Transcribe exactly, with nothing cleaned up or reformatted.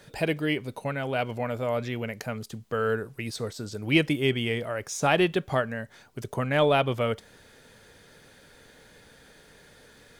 pedigree of the Cornell Lab of Ornithology when it comes to bird resources. And we at the A B A are excited to partner with the Cornell Lab of Ornithology